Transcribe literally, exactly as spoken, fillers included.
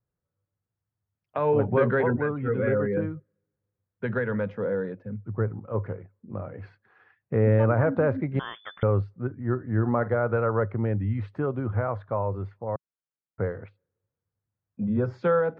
Oh, like the greater metro you area. To? The greater metro area, Tim. The greater, okay, nice. And I have to ask again, because you're you're my guy that I recommend. Do you still do house calls as far as repairs? Yes, sir. At